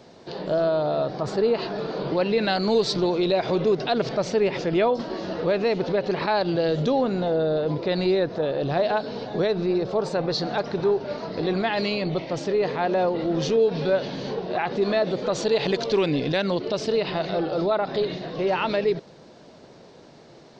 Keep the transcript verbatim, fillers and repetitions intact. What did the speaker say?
تصريح، ولينا نوصلوا إلى حدود ألف تصريح في اليوم، وهذا بطبيعة الحال دون إمكانيات الهيئة. وهذه فرصة باش نأكدوا للمعنيين بالتصريح على وجوب اعتماد التصريح الإلكتروني، لأنه التصريح الورقي هي عملية